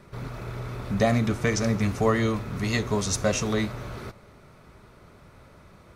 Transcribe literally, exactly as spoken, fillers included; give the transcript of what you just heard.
Danny to fix anything for you, vehicles especially.